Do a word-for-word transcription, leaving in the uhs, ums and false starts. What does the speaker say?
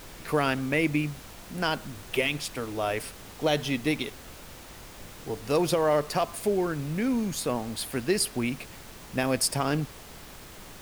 Crime maybe, not gangster life. Glad you dig it. Well, those are our top four new songs for this week. Now it's time